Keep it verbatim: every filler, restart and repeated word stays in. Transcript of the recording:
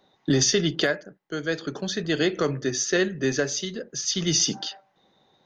Les silicates peuvent être considérés comme des sels des acides siliciques.